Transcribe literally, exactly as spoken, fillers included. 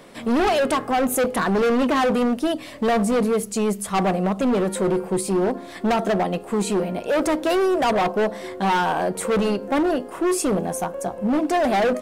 यो एउटा कन्सेप्ट हामीले निकाल्दियौं कि लग्जरियस चीज छ भने मात्रै मेरो छोरी खुसी हो, नत्र भने खुसी होइन। एउटा केही नभएको छोरी पनि खुसी हुन सक्छ। Mental health